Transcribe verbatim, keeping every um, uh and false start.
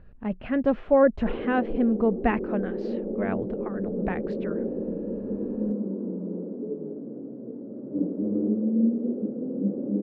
I can't afford to have him go back on us, growled Arnold Baxter.